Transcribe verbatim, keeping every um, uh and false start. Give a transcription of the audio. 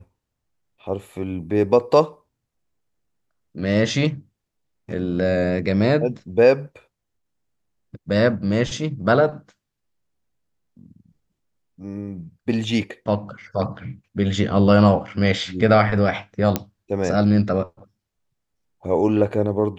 حرف الب، بطة. ماشي. الجماد. باب. باب. ماشي. بلد. م، بلجيكا. فكر فكر. بلجيكا. الله ينور. ماشي كده، واحد واحد. يلا تمام. اسألني انت بقى. هقول لك انا برضو